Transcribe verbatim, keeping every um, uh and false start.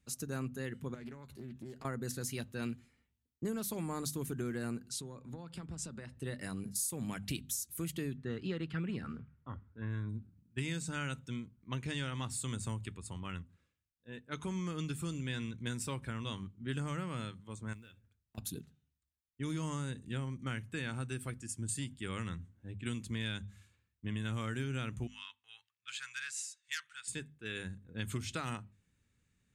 studenter på väg rakt ut i arbetslösheten. Nu när sommaren står för dörren, så vad kan passa bättre än sommartips? Först ut, Erik Hamrén. Ja, det är ju så här att man kan göra massor med saker på sommaren. Jag kom underfund med en, med en sak häromdagen. Vill du höra vad, vad som hände? Absolut. Jo, jag, jag märkte, jag hade faktiskt musik i öronen. Jag gick runt med, med mina hörlurar på, och då kändes helt plötsligt eh, den första